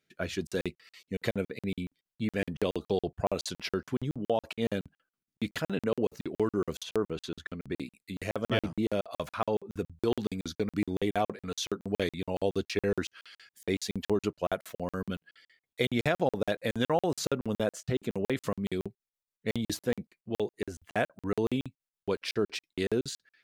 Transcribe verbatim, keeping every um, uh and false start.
I should say, you know, kind of any evangelical Protestant church, when you walk in, you kind of know what the order of service is going to be. You have an yeah. idea of how the building is going to be laid out in a certain way. You know, all the chairs facing towards a platform, and and you have all that, and then all of a sudden, when that's taken away from you, and you think, well, is that really what church is?